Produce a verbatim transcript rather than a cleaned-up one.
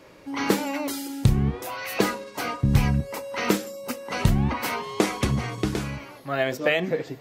My name is Ben.